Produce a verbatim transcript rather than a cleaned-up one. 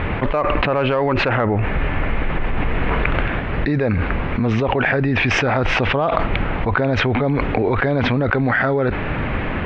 تراجعوا وانسحبوا. إذن مزقوا الحديد في الساحات الصفراء، وكانت وكانت هناك محاولة